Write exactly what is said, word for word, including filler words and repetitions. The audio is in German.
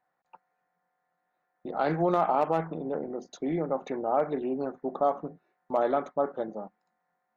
Die Einwohner arbeiten in der Industrie und auf dem nahegelegenen Flughafen Mailand-Malpensa.